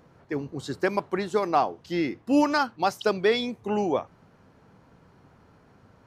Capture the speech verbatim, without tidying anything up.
ter um, um sistema prisional que puna, mas também inclua.